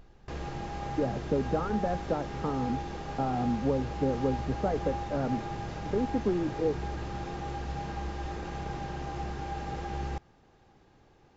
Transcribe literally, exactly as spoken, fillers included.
Yeah, so don best dot com um, was the was the site, but um, basically it.